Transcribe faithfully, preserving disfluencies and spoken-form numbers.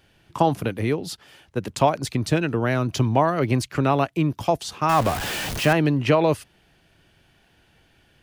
Confident Heels that the Titans can turn it around tomorrow against Cronulla in Coffs Harbour. Jamin Jolliffe